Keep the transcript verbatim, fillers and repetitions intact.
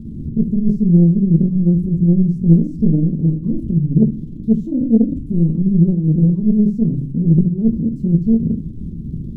He passed around and got off his mother's semester or after him, he should have looked for unwilling the matter himself and been likely to have taken it.